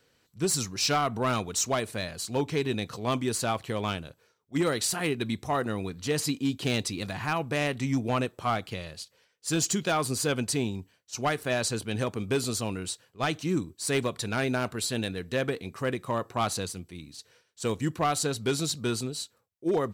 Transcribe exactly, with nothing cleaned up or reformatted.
This is Rashad Brown with Swipe Fast, located in Columbia, South Carolina. We are excited to be partnering with Jesse E. Canty and the How Bad Do You Want It podcast. Since two thousand seventeen, Swipe Fast has been helping business owners like you save up to ninety-nine percent in their debit and credit card processing fees. So if you process business to business or